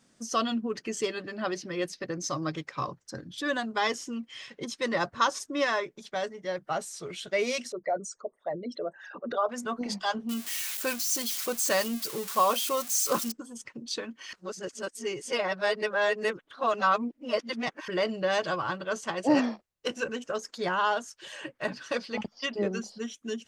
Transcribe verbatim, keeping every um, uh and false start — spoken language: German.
Sonnenhut gesehen und den habe ich mir jetzt für den Sommer gekauft. So einen schönen weißen. Ich finde, er passt mir. Ich weiß nicht, der passt so schräg, so ganz kopfrein nicht, aber und drauf ist noch Ja. gestanden fünfzig Prozent U V-Schutz und das ist ganz schön. Muss jetzt sehr, weil eine Frauenaugen hätte mir blendet, aber andererseits ist er nicht aus Glas. Er Das reflektiert mir das stimmt. Licht nicht.